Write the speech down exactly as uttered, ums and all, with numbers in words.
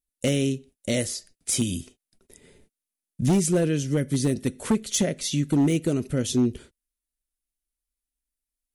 A S T. These letters represent the quick checks you can make on a person